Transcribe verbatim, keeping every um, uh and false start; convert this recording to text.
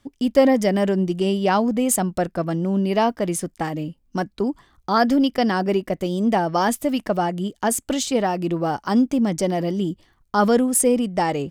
ಇತರ ಜನರೊಂದಿಗೆ ಯಾವುದೇ ಸಂಪರ್ಕವನ್ನು ನಿರಾಕರಿಸುತ್ತಾರೆ ಮತ್ತು ಆಧುನಿಕ ನಾಗರಿಕತೆಯಿಂದ ವಾಸ್ತವಿಕವಾಗಿ ಅಸ್ಪೃಶ್ಯರಾಗಿರುವ ಅಂತಿಮ ಜನರಲ್ಲಿ ಅವರೂ ಸೇರಿದ್ದಾರೆ.